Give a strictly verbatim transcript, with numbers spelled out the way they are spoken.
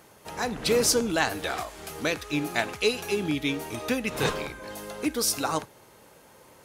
And Jason Landau met in an A A meeting in twenty thirteen. It was love.